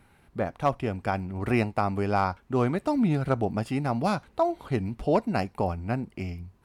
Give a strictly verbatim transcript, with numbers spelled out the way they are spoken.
แบบเท่าเทียมกันเรียงตามเวลาโดยไม่ต้องมีระบบมาชี้นำว่าต้องเห็นโพสต์ไหนก่อนนั่นเอง